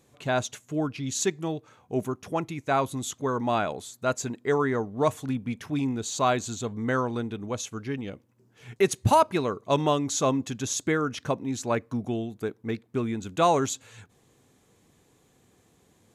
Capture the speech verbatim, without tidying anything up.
broadcast four G signal over twenty thousand square miles. That's an area roughly between the sizes of Maryland and West Virginia. It's popular among some to disparage companies like Google that make billions of dollars,